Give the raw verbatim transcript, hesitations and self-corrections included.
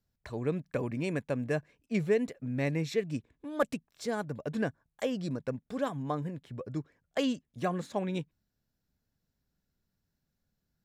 ꯊꯧꯔꯝ ꯇꯧꯔꯤꯉꯩ ꯃꯇꯝꯗ ꯏꯚꯦꯟꯠ ꯃꯦꯅꯦꯖꯔꯒꯤ ꯃꯇꯤꯛ ꯆꯥꯗꯕ ꯑꯗꯨꯅ ꯑꯩꯒꯤ ꯃꯇꯝ ꯄꯨꯔꯥ ꯃꯥꯡꯍꯟꯈꯤꯕ ꯑꯗꯨ ꯑꯩ ꯌꯥꯝꯅ ꯁꯥꯎꯅꯤꯡꯉꯤ ꯫